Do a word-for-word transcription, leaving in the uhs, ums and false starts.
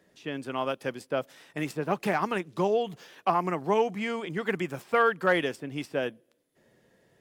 and all that type of stuff. And he said, okay, I'm going to gold, uh, I'm going to robe you, and you're going to be the third greatest. And he said,